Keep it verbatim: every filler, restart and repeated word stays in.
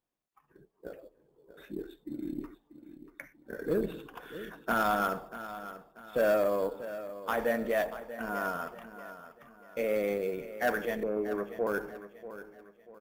C S V, there it is. Uh, so I then get uh, a average end of year report